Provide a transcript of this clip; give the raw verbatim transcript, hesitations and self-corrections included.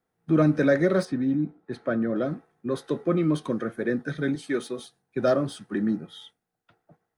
Durante la Guerra Civil Española, los topónimos con referentes religiosos quedaron suprimidos.